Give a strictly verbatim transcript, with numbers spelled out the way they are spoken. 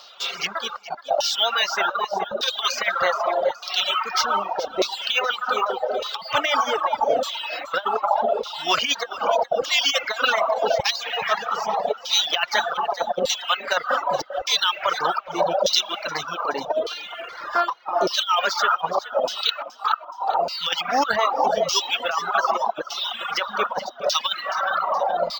जिनकी सौ में से नब्बे परसेंट ऐसे कि कुछ नहीं करते, केवल केवल अपने लिए करते हैं। वही जब अपने लिए कर लें तो शायद उनको कभी किसी याचक बनकर के नाम पर धोखा देने की जरूरत नहीं पड़ेगी। इतना आवश्यक हो कि मजबूर है जो कि ब्राह्मण से, जबकि हवन